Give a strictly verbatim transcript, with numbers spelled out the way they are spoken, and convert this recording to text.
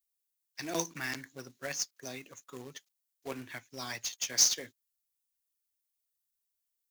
An old man with a breastplate of gold wouldn't have lied just to.